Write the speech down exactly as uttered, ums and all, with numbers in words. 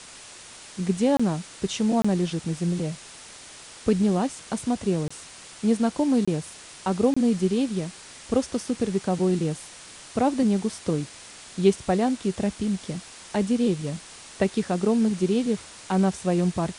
Где она? Почему она лежит на земле? Поднялась, осмотрелась. Незнакомый лес, огромные деревья, просто супервековой лес. Правда, не густой. Есть полянки и тропинки, а деревья. Таких огромных деревьев она в своем парке